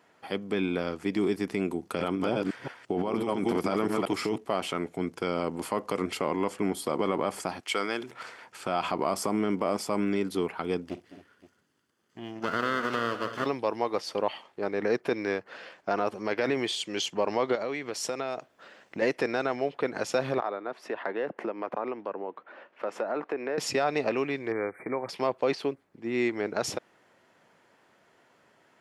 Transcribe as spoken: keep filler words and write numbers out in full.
بحب الفيديو اديتنج والكلام ده. وبرضه كنت بتعلم فوتوشوب عشان كنت بفكر ان شاء الله في المستقبل ابقى افتح تشانل، فهبقى اصمم بقى صامنيلز والحاجات دي. مم، انا انا بتعلم برمجه الصراحه، يعني لقيت ان انا مجالي مش مش برمجه قوي، بس انا لقيت ان انا ممكن اسهل على نفسي حاجات لما اتعلم برمجه. فسالت الناس، يعني قالوا لي ان في لغه اسمها بايثون، دي من اسهل